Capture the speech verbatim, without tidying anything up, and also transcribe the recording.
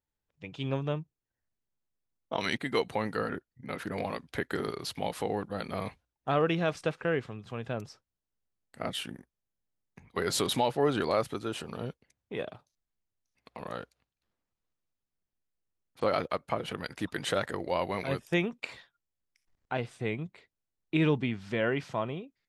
thinking of them. I mean, you could go point guard, you know, if you don't want to pick a small forward right now. I already have Steph Curry from the twenty tens. Got you. Wait, so small forward is your last position, right? Yeah. All right. I feel like I, I probably should have been keeping track of what I went I with. think, I think it'll be very funny